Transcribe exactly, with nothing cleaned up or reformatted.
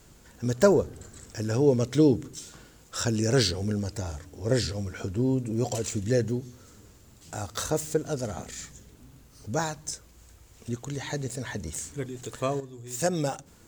لما توا اللي هو مطلوب خلي يرجعوا من المطار ورجعوا من الحدود ويقعد في بلاده أخف الأضرار. وبعد لكل حادث حديث ثم